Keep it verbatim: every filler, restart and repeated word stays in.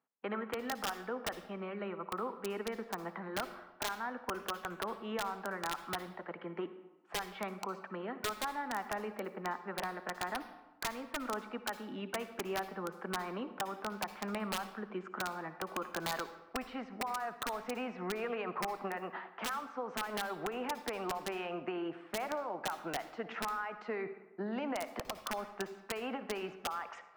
ఎనిమిదేళ్ల బాలుడు, పదిహేనేళ్ల యువకుడు వేర్వేరు సంఘటనల్లో ప్రాణాలు కోల్పోవడంతో ఈ ఆందోళన మరింత పెరిగింది. సన్షైన్ కోస్ట్ మేయర్ రొసానా నాటాలీ తెలిపిన వివరాల ప్రకారం కనీసం రోజుకి పది ఈ బైక్ ఫిర్యాదులు వస్తున్నాయని ప్రభుత్వం తక్షణమే మార్పులు తీసుకురావాలంటూ కోరుతున్నారు. Which is why, of course, it is really important, and councils, I know we have been lobbying the federal government to try to limit, of course, the speed of these bikes.